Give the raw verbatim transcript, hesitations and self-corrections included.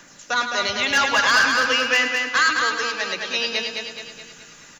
something. And you know what I'm believing? I'm believing the king is